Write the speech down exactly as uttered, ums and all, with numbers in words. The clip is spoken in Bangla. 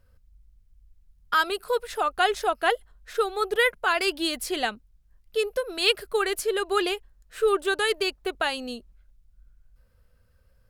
আমি খুব সকাল সকাল সমুদ্রের পাড়ে গিয়েছিলাম কিন্তু মেঘ করেছিল বলে সূর্যোদয় দেখতে পাইনি।